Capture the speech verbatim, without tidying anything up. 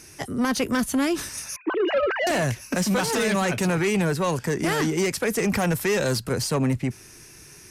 Magic Matinee. Yeah, especially in like an arena as well. Cause, you yeah. know, you expect it in kind of theatres, but so many people